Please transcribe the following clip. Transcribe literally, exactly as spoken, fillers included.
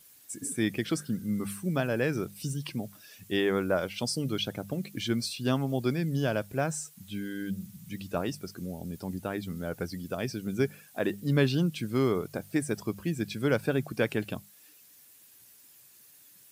c'est, c'est quelque chose qui me fout mal à l'aise physiquement. Et euh, la chanson de Chaka Ponk, je me suis à un moment donné mis à la place du, du guitariste, parce que bon, en étant guitariste, je me mets à la place du guitariste, et je me disais, allez, imagine, tu veux, t'as fait cette reprise et tu veux la faire écouter à quelqu'un.